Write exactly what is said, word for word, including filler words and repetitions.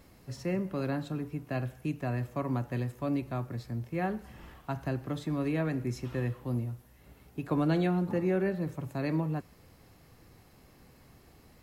Podrán solicitar cita de forma telefónica o presencial hasta el próximo día veintisiete de junio. Y como en años anteriores, reforzaremos la